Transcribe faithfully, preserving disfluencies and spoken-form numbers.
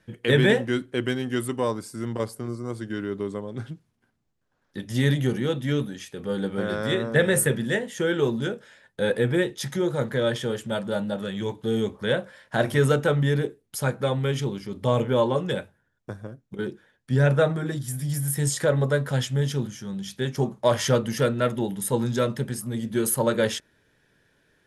Ebenin, Ebe gö- ebenin gözü bağlı. Sizin bastığınızı nasıl görüyordu o zamanlar? E, diğeri görüyor diyordu işte böyle böyle diye. Demese He. bile şöyle oluyor. E, ebe çıkıyor kanka yavaş yavaş merdivenlerden yoklaya yoklaya. Herkes zaten bir yere saklanmaya çalışıyor. Dar bir alan ya. Aha. Böyle bir yerden böyle gizli gizli ses çıkarmadan kaçmaya çalışıyorsun işte. Çok aşağı düşenler de oldu. Salıncağın tepesinde gidiyor salak aşağı.